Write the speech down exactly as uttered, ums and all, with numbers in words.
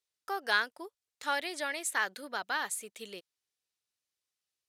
ଏକ ଗାଁକୁ ଥରେ ଜଣେ ସାଧୁ ବାବା ଆସିଥିଲେ ।